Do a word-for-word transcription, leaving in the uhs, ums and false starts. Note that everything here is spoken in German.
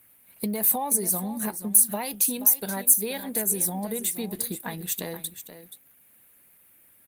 In der Vorsaison hatten zwei Teams bereits während der Saison den Spielbetrieb eingestellt.